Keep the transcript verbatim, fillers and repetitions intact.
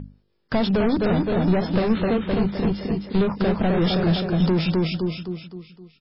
Каждое утро я встаю в пять тридцать. Легкая пробежка, душ, душ, душ, душ, душ, душ.